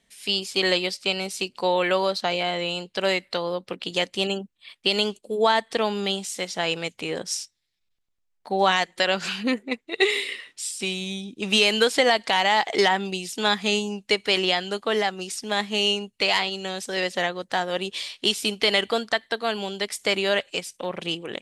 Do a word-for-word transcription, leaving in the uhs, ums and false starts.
difícil, ellos tienen psicólogos ahí adentro de todo, porque ya tienen, tienen cuatro meses ahí metidos. Cuatro. Sí, y viéndose la cara la misma gente, peleando con la misma gente. Ay, no, eso debe ser agotador y, y sin tener contacto con el mundo exterior es horrible.